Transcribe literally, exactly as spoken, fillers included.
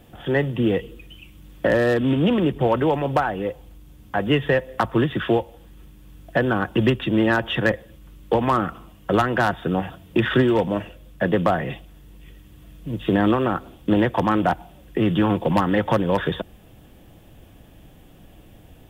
snedie eh minim ni pode wo mobaye agye se a police for na ebetimi a kire wo ma langas no ifri wo mo ede baye ntina no na me ne commander e di hon koma me call the officer